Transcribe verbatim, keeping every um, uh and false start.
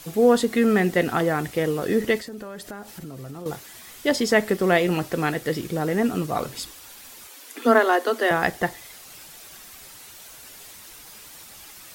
vuosikymmenten ajan kello yhdeksäntoista nolla nolla ja sisäkkö tulee ilmoittamaan, että illallinen on valmis. Lorelai toteaa, että